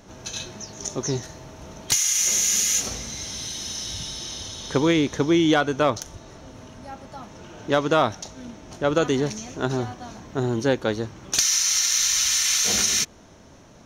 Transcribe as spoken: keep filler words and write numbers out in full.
OK， 可不可以可不可以压得到？压不到。压不到。嗯。压不到，等一下。嗯哼。嗯，再搞一下。